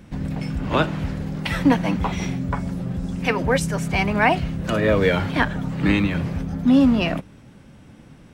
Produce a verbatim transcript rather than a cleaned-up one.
What? Nothing. Hey, but we're still standing, right? Oh, yeah, we are. Yeah. Me and you. Me and you.